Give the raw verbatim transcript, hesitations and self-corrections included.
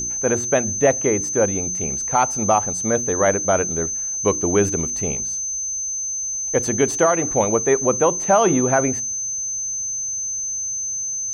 that have spent decades studying teams. Katzenbach and Smith, they write about it in their book, The Wisdom of Teams. It's a good starting point. What, they, what they'll tell you, having